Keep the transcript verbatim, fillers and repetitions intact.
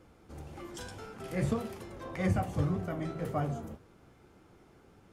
Eso es absolutamente falso.